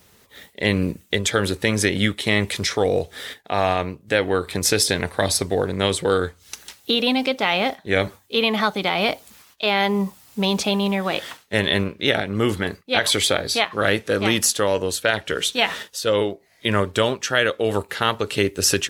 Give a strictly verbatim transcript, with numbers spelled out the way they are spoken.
in in terms of things that you can control um, that were consistent across the board. And those were eating a good diet, yep. eating a healthy diet, and maintaining your weight. And, and yeah, and movement, yeah. exercise, yeah. right? That yeah. leads to all those factors. Yeah. So, you know, don't try to overcomplicate the situation.